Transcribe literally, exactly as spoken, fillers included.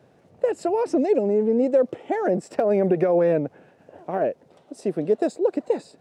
That's so awesome. They don't even need their parents telling them to go in. All right, let's see if we can get this. Look at this.